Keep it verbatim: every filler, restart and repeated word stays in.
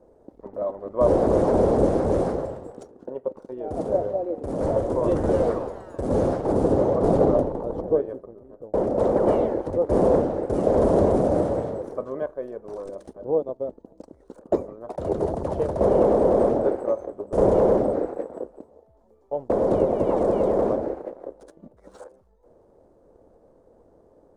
Да, он два. Они подходят. По двумя хаеду ловят. Двое на Б. По двумя хаеду. Это красный дубль. Он.